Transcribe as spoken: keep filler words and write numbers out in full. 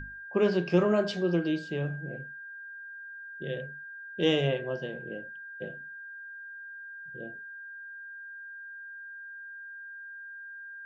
그래서 결혼한 친구들도 있어요. 예, 예, 예, 예, 맞아요. 예, 예, 예.